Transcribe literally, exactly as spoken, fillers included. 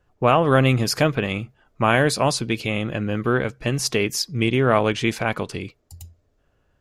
While running his company, Myers also became a member of Penn State's meteorology faculty.